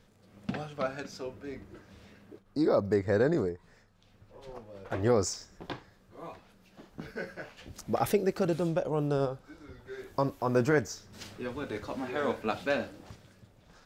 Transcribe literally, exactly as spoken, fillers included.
Why is my head so big? You got a big head anyway. Oh my. And yours. Oh. But I think they could have done better on the on on the dreads. Yeah, what, they cut my hair off like that.